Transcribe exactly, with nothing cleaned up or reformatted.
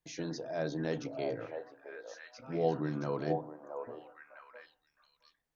as an educator, Waldron noted.